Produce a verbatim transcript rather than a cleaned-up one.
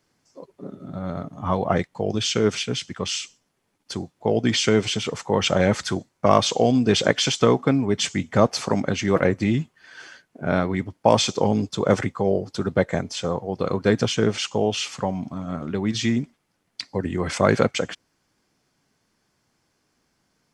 uh, how I call these services, because to call these services, of course, I have to pass on this access token, which we got from Azure A D. Uh, we will pass it on to every call to the backend. So all the OData service calls from uh, Luigi or the U E five apps